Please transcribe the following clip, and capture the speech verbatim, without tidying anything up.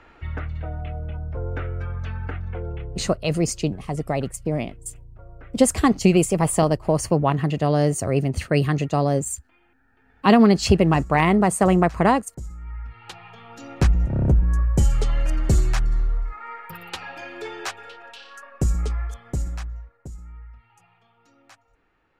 Sure, every student has a great experience. I just can't do this if I sell the course for one hundred dollars or even three hundred dollars. I don't want to cheapen my brand by selling my products.